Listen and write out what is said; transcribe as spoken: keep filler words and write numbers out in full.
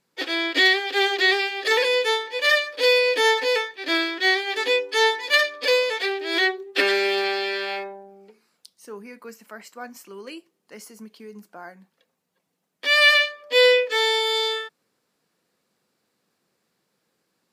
So here goes the first one slowly. This is McEwan's Barn.